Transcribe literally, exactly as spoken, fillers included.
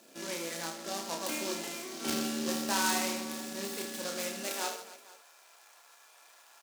ด้วยนะครับก็ขอขอบคุณ The Sky Music Tournament นะครับ